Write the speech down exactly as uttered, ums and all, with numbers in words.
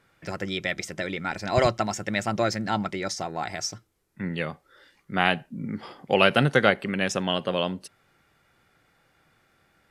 tuhat J P-pistettä ylimääräisenä odottamassa, että minä saan toisen ammatin jossain vaiheessa. Mm, joo. Mä oletan, että kaikki menee samalla tavalla, mutta